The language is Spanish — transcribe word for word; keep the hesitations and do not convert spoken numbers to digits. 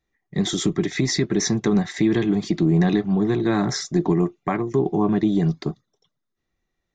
En su superficie presenta unas fibras longitudinales muy delgadas de color pardo o amarillento.